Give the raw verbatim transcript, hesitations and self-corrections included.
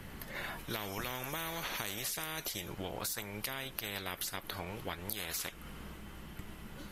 流浪貓喺沙田和盛街嘅垃圾桶搵野食